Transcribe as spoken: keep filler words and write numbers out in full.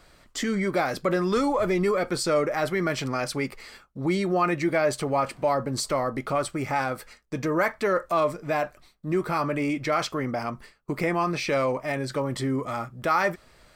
to you guys. But in lieu of a new episode, as we mentioned last week, we wanted you guys to watch Barb and Star because we have the director of that new comedy, Josh Greenbaum, who came on the show and is going to uh, dive